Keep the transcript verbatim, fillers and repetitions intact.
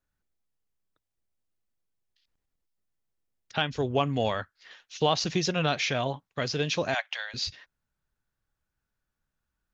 Time for one more. Philosophies in a nutshell, presidential actors.